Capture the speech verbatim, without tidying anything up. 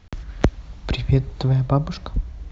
привет твоя бабушка